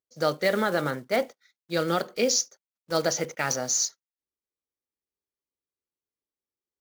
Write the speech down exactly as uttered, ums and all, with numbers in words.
del terme de Mentet i al nord-est del de Setcases.